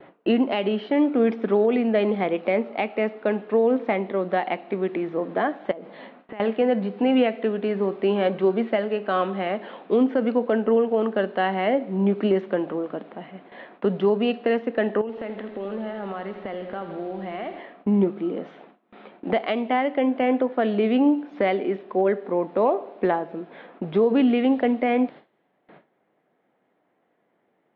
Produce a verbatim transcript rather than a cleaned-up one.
in addition to its role in the inheritance, act as control center of the activities of the cell. Cell के अंदर जितनी भी activities होती हैं, जो भी सेल के काम है, उन सभी को कंट्रोल कौन करता है? न्यूक्लियस कंट्रोल करता है। तो जो भी एक तरह से कंट्रोल सेंटर कौन है हमारे सेल का, वो है nucleus. The entire content of a living cell is called protoplasm. जो भी लिविंग कंटेंट